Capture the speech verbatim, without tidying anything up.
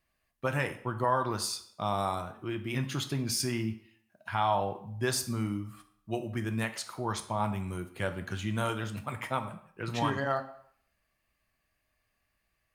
But hey, regardless, uh, it would be interesting to see how this move, what will be the next corresponding move, Kevin, because you know there's one coming. There's one. Yeah.